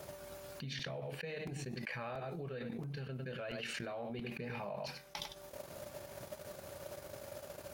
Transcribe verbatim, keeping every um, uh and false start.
Die Staubfäden sind kahl oder im unteren Bereich flaumig behaart.